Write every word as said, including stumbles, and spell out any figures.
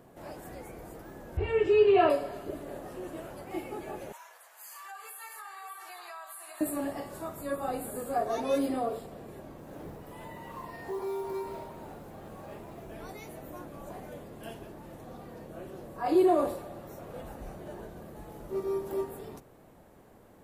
Virgilio. This one at the top of your voices as well. I know you know it. Ah, you know it.